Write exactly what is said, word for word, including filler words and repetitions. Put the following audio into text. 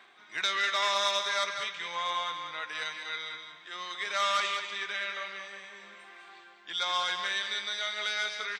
ഇടവിടാതെ അർപ്പിക്കുവാൻ അടിയങ്ങൾ യോഗ്യരായി തീരണമേ. ഇല്ലായ്മയിൽ നിന്ന് ഞങ്ങളെ